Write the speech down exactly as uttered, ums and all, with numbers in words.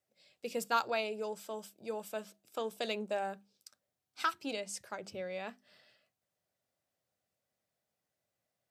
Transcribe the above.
because that way you'll ful- you're f- fulfilling the happiness criteria.